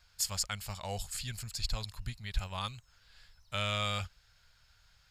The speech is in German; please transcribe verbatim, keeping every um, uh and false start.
was einfach auch vierundfünfzigtausend Kubikmeter waren. Äh,